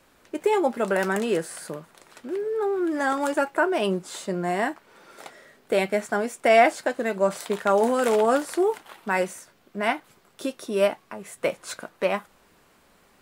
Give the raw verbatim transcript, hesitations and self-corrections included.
E tem algum problema nisso? Não, não exatamente, né? Tem a questão estética, que o negócio fica horroroso, mas, né? O que que é a estética? Pé